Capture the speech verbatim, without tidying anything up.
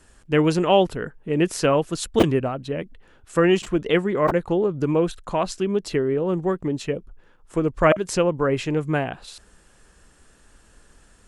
There was an altar, in itself a splendid object, furnished with every article of the most costly material and workmanship, for the private celebration of Mass.